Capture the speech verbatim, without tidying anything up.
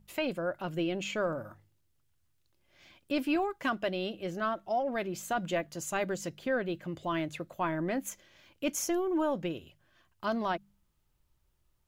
favor of the insurer. If your company is not already subject to cybersecurity compliance requirements, it soon will be. Unlike